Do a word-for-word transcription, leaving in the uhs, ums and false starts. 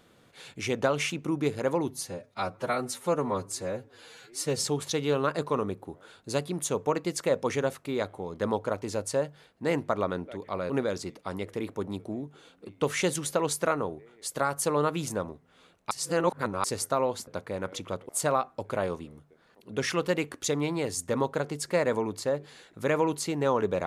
že další průběh revoluce a transformace se soustředil na ekonomiku, zatímco politické požadavky jako demokratizace nejen parlamentu, ale univerzit a některých podniků, to vše zůstalo stranou, ztrácelo na významu. A Stenochana se stalo také například celá okrajovým. Došlo tedy k přeměně z demokratické revoluce v revoluci neoliberální.